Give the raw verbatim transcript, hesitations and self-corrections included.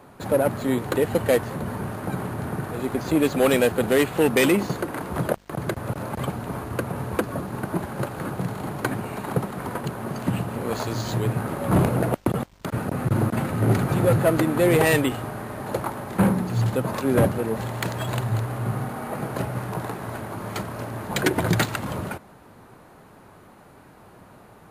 It's got up to defecate. As you can see this morning, they've got very full bellies. This is when Tiba comes in very handy. Just dip through that little.